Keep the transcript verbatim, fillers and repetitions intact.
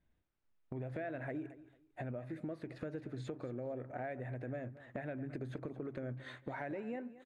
وده فعلا حقيقي. احنا بقى في في مصر اكتفاء ذاتي في السكر، اللي هو عادي احنا تمام، احنا اللي بننتج السكر كله تمام. وحاليا